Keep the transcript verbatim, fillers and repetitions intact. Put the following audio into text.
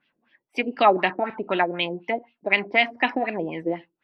Si ricorda particolarmente Francesca Farnese.